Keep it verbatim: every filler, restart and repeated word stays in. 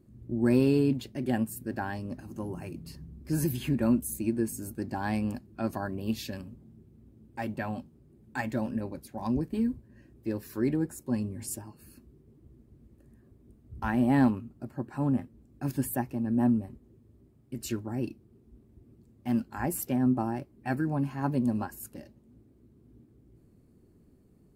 Rage against the dying of the light. Because if you don't see this as the dying of our nation, I don't, I don't know what's wrong with you. Feel free to explain yourself. I am a proponent of the Second Amendment. It's your right. And I stand by everyone having a musket.